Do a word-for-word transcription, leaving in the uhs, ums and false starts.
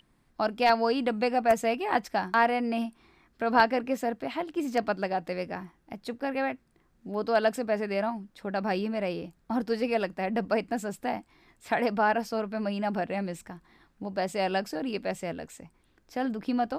और क्या वही डब्बे का पैसा है क्या आज का? आर्यन ने प्रभाकर के सर पे हल्की सी चपत लगाते हुए कहा। चुप करके बैठ, वो तो अलग से पैसे दे रहा हूँ, छोटा भाई है मेरा ये। और तुझे क्या लगता है डब्बा इतना सस्ता है? साढ़े बारह सौ रुपये महीना भर रहे हैं हम इसका, वो पैसे अलग से और ये पैसे अलग से। चल दुखी मत हो,